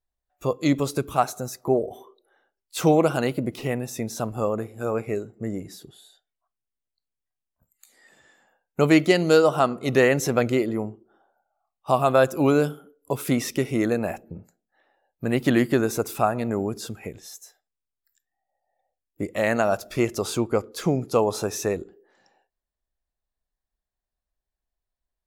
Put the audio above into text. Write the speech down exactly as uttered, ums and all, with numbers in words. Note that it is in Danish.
På ypperste præstens gård turde han ikke bekende sin samhørighed med Jesus. Når vi igen møder ham i dagens evangelium, har han været ude og fiske hele natten, men ikke lykkedes at fange noget som helst. Vi aner, at Peter sukker tungt over sig selv.